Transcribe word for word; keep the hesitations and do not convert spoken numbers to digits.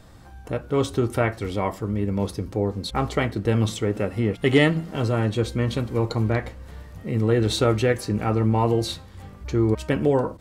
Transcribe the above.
That those two factors are for me the most important. I'm trying to demonstrate that here. Again, as I just mentioned, we'll come back in later subjects, in other models, to spend more